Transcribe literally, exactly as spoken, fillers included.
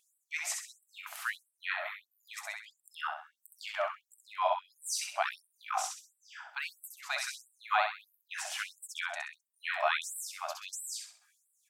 basically, you freak, you know, you think, you know, you don't, you all see why you must, but in places you might use the you did, you like, you must be.